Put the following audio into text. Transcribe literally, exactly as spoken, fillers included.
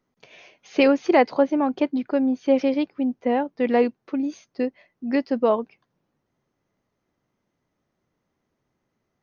C'est aussi la troisième enquête du commissaire Eric Winter de la police de Göteborg.